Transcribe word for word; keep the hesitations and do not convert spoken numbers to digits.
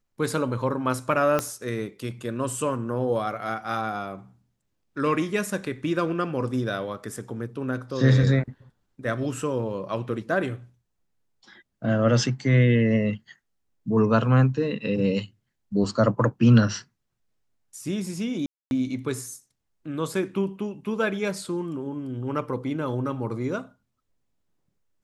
pues a lo mejor más paradas eh, que, que no son, ¿no? O a, a- a- lo orillas a que pida una mordida o a que se cometa un acto Sí, sí, sí. de, de abuso autoritario. Ahora sí que vulgarmente eh, buscar propinas. Sí, sí, sí. Y, y, pues, no sé, ¿tú, tú, tú darías un, un- una propina o una mordida?